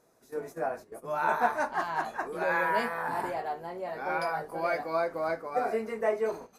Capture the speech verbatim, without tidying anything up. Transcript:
後ろ見せたらしいよ。うわあ、いろいろね、あれやら何やらこれやら。怖い怖い怖い怖い。でも全然大丈夫。